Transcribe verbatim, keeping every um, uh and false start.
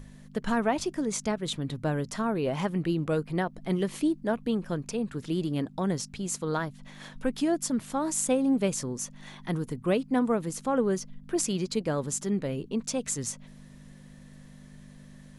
The piratical establishment of Barataria having been broken up, and Lafitte, not being content with leading an honest, peaceful life, procured some fast-sailing vessels, and with a great number of his followers proceeded to Galveston Bay in Texas.